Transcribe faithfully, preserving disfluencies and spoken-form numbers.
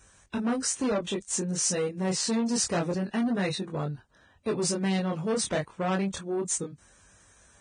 Amongst the objects in the scene they soon discovered an animated one. It was a man on horseback riding towards them.